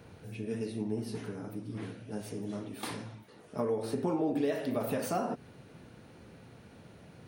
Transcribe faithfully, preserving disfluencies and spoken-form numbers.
Je vais résumer ce qu'avait dit l'enseignement du frère. Alors, c'est Paul Moncler qui va faire ça.